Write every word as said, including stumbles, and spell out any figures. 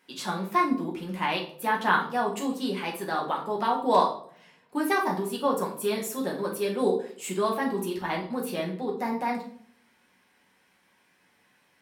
成贩毒平台，家长要注意孩子的网购包裹。国家反毒机构总监苏德诺揭露，许多贩毒集团目前不单单